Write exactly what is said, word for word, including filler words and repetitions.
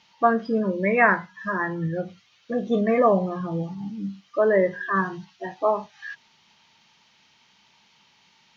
บางทีหนูไม่อยากทานเหมือนแบบมันกินไม่ลงอะค่ะหวานก็เลยข้ามแต่ก็